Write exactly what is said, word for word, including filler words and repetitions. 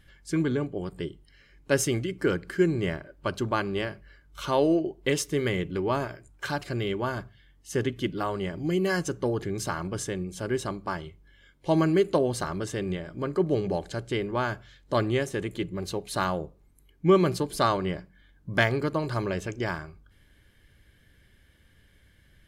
ซึ่งเป็นเรื่องปกติแต่สิ่งที่เกิดขึ้นเนี่ยปัจจุบันเนี้ยเขา estimate หรือว่าคาดคะเนว่าเศรษฐกิจเราเนี่ยไม่น่าจะโตถึง สามเปอร์เซ็นต์ ซะด้วยซ้ำไปพอมันไม่โต สามเปอร์เซ็นต์ เนี่ยมันก็บ่งบอกชัดเจนว่าตอนนี้เศรษฐกิจมันซบเซาเมื่อมันซบเซาเนี่ยแบงก์ก็ต้องทำอะไรสักอย่าง